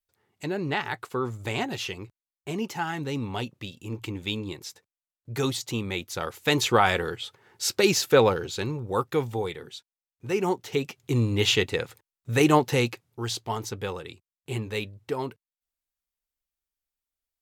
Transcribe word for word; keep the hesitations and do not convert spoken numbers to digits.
and a knack for vanishing anytime they might be inconvenienced. Ghost teammates are fence riders, space fillers, and work avoiders. They don't take initiative, they don't take responsibility, and they don't